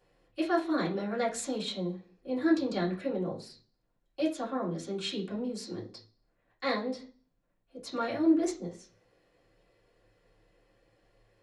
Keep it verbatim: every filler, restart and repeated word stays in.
If I find my relaxation in hunting down criminals, it's a harmless and cheap amusement. And it's my own business.